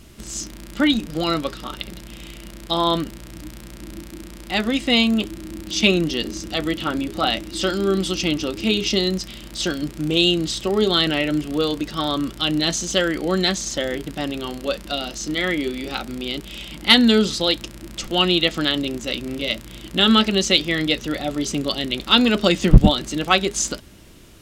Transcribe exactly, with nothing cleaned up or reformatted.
it's pretty one of a kind. Um, everything changes every time you play. Certain rooms will change locations, certain main storyline items will become unnecessary or necessary, depending on what uh, scenario you happen to be in, and there's like twenty different endings that you can get. Now, I'm not going to sit here and get through every single ending. I'm going to play through once, and if I get stuck...